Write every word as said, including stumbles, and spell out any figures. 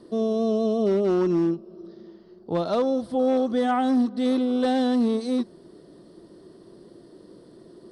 وأوفوا بعهد الله إذ